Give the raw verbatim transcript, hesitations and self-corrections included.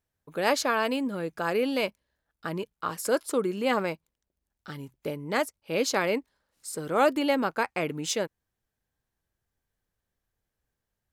सगळ्या शाळांनी न्हयकारिल्लें आनी आसच सोडिल्ली हावें, आनी तेन्नाच हे शाळेन सरळ दिलें म्हाका यॅडमिशन.